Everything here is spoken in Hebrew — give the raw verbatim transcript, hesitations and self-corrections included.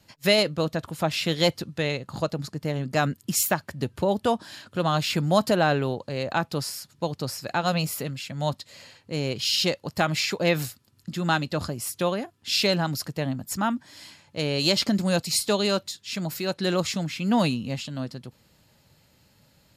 ובאותה תקופה שירת בכוחות המוסקטרים גם איסק דה פורטו, כלומר השמות הללו, אתוס, פורטוס וארמיס, הם שמות שאותם שואב ג'ומה מתוך ההיסטוריה של המוסקטרים עצמם. יש כאן דמויות היסטוריות שמופיעות ללא שום שינוי. יש לנו את הדוק...